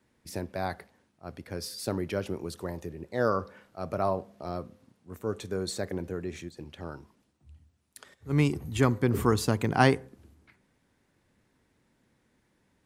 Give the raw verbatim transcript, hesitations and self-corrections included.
be sent back uh, because summary judgment was granted in error, uh, but I'll uh, refer to those second and third issues in turn. Let me jump in for a second. I